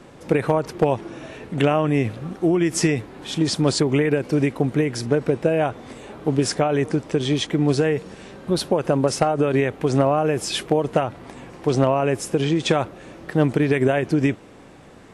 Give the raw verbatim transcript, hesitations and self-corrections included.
Prehod po glavni ulici, šli smo se ogledati tudi kompleks B P T-ja, obiskali tudi Tržiški muzej. Gospod ambasador je poznavalec športa, poznavalec Tržiča, k nam pride kdaj tudi